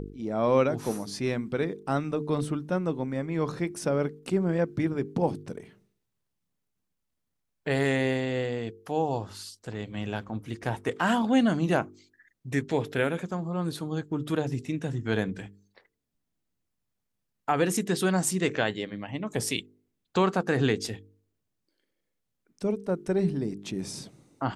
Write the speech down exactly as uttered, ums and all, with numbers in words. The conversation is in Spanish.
Y ahora, Uf. como siempre, ando consultando con mi amigo Hex a ver qué me voy a pedir de postre. Eh, postre, me la complicaste. Ah, bueno, mira, de postre, ahora que estamos hablando y somos de culturas distintas, diferentes. A ver si te suena así de calle, me imagino que sí. Torta tres leches. Torta tres leches.